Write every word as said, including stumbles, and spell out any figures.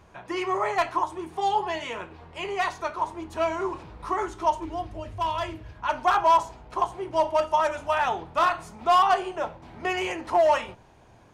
Di Maria cost me four million, Iniesta cost me two, Cruz cost me one point five, and Ramos cost me one point five as well. That's nine million coins.